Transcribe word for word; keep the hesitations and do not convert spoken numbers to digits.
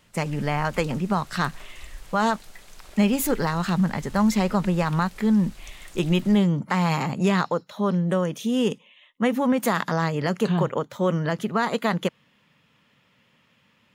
ใจอยู่แล้วแต่อย่างที่บอกค่ะว่าในที่สุดแล้วค่ะมันอาจจะต้องใช้ความพยายามมากขึ้นอีกนิดนึงแต่อย่าอดทนโดยที่ไม่พูดไม่จาอะไรแล้วเก็บกดอดทนแล้วคิดว่าไอ้การเก็บ